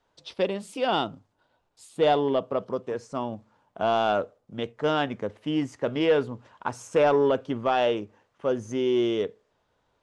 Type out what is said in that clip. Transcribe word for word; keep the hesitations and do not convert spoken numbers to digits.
diferenciando. Célula para proteção uh, mecânica, física mesmo, a célula que vai fazer